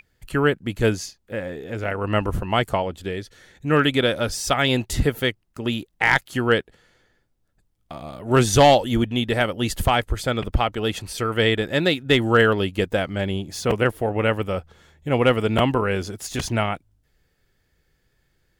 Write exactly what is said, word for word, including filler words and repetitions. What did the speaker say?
accurate because, uh, as I remember from my college days, in order to get a, a scientifically accurate uh, result, you would need to have at least five percent of the population surveyed, and, and they, they rarely get that many. So therefore, whatever the you know whatever the number is, it's just not